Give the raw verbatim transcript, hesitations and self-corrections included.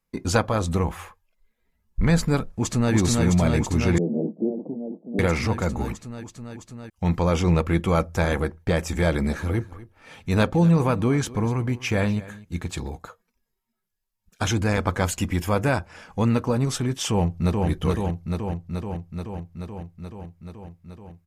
запас дров. Месснер установил свою маленькую железную печку и разжег огонь. Он положил на плиту оттаивать пять вяленых рыб и наполнил водой из проруби чайник и котелок. Ожидая, пока вскипит вода, он наклонился лицом над плитой.